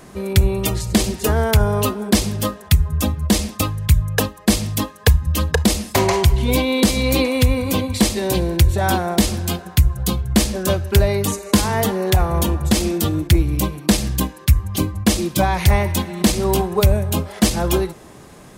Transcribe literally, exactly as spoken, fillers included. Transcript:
Stay down. For Kingston Town, the place I long to be. If I had your word, I would.